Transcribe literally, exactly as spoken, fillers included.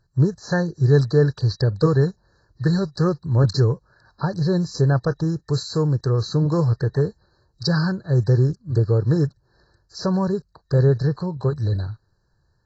ᱢᱤᱫᱥᱟᱭ ᱤᱨᱟᱹᱞ ᱜᱮᱞ ᱠᱷᱤᱥᱴᱟᱵᱫᱚ ᱨᱮ ᱵᱨᱤᱦᱚᱫᱨᱚᱛᱷ ᱢᱳᱨᱡᱚ ᱟᱡᱨᱮᱱ ᱥᱮᱱᱟᱯᱚᱛᱤ ᱯᱩᱥᱥᱚᱢᱤᱛᱨᱚ ᱥᱩᱝᱜᱚ ᱦᱚᱛᱮᱛᱮ ᱡᱟᱦᱟᱱ ᱟᱹᱭᱫᱟᱹᱨᱤ ᱵᱮᱜᱚᱨ ᱢᱤᱫ ᱥᱟᱢᱚᱨᱤᱠ ᱯᱮᱨᱮᱰ ᱨᱮᱠᱚ ᱜᱚᱡ ᱞᱮᱱᱟ᱾